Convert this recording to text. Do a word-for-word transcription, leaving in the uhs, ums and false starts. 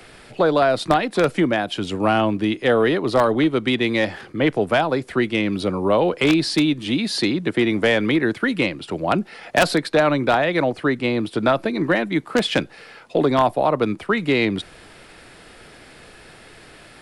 Play last night, a few matches around the area. It was Arweeva beating uh, Maple Valley three games in a row. A C G C defeating Van Meter three games to one. Essex downing Diagonal three games to nothing. And Grandview Christian holding off Audubon three games